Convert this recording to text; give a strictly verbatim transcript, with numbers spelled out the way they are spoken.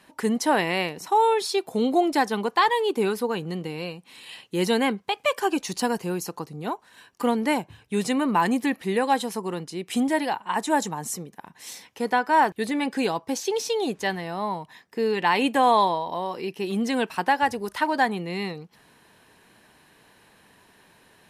근처에 서울시 공공자전거 따릉이 대여소가 있는데 예전엔 빽빽하게 주차가 되어 있었거든요. 그런데 요즘은 많이들 빌려가셔서 그런지 빈자리가 아주 아주 많습니다. 게다가 요즘엔 그 옆에 싱싱이 있잖아요. 그 라이더 이렇게 인증을 받아가지고 타고 다니는